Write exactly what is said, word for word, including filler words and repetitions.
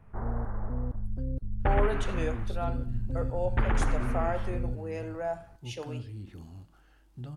Orange an uachtaráin ar ócáid de fearrdún mhaolra seoí.